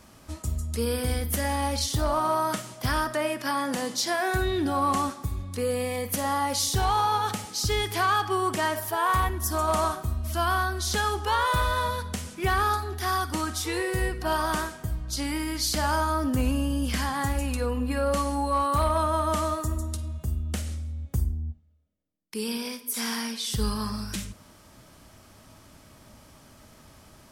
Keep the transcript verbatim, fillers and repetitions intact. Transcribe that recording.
别再说他背叛了承诺，别再说是他不该犯错，放手吧，让他过去吧，至少你还拥有我。别再说